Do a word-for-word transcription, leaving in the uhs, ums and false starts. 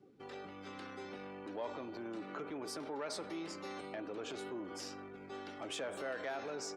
Welcome to Cooking with Simple Recipes and Delicious Foods. I'm Chef Eric Atlas.